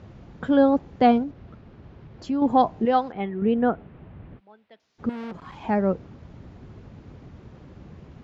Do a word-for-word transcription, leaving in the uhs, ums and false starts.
Claire Tang, Chew Hock Leong and Renard Montague Harrod.